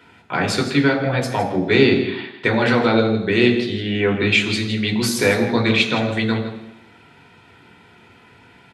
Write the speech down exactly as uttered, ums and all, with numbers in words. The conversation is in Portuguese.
Aí se eu tiver com respawn pro B, tem uma jogada no B que eu deixo os inimigos cegos quando eles estão vindo